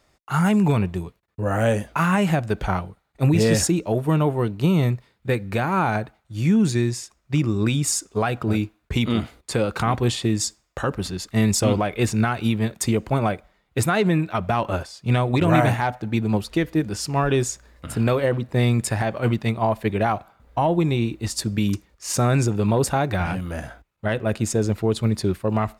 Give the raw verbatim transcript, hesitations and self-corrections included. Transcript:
I'm going to do it. Right. I have the power. And we yeah. just see over and over again that God uses the least likely people mm. to accomplish his purposes. And so mm. like, it's not even, to your point, like, it's not even about us. You know, we don't right. even have to be the most gifted, the smartest, to know everything, to have everything all figured out. All we need is to be sons of the Most High God. Amen. Right? Like he says in four twenty-two, for my